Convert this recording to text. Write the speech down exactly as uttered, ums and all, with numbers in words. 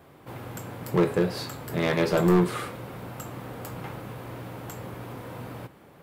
with this, and as I move